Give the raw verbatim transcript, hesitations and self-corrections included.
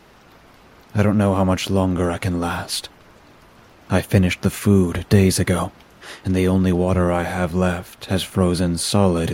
I don't know how much longer I can last. I finished the food days ago, and the only water I have left has frozen solid